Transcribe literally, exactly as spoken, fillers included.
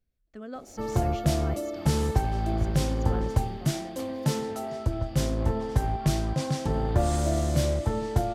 There were lots of social lifestyle as well as the environmental.